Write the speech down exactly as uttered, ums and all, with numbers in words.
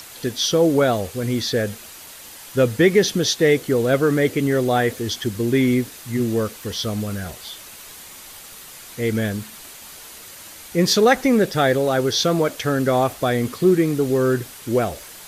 did so well when he said, "The biggest mistake you'll ever make in your life is to believe you work for someone else." Amen. In selecting the title, I was somewhat turned off by including the word wealth.